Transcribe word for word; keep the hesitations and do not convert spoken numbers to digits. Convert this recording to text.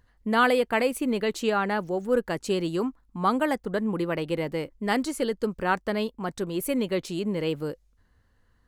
நாளைய கடைசி நிகழ்ச்சியான ஒவ்வொரு கச்சேரியும் மங்களத்துடன் முடிவடைகிறது, நன்றி செலுத்தும் பிரார்த்தனை மற்றும் இசை நிகழ்ச்சியின் நிறைவு.